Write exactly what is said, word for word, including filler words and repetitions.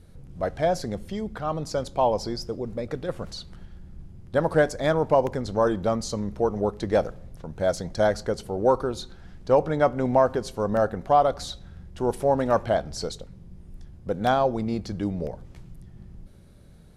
by passing a few common sense policies that would make a difference. Democrats and Republicans have already done some important work together, from passing tax cuts for workers, to opening up new markets for American products, to reforming our patent system. But now we need to do more.